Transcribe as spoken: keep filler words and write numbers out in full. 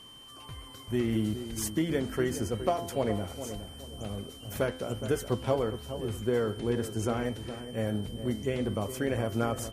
The speed increase is about twenty knots. Uh, in fact, uh, this propeller is their latest design, and we gained about three and a half knots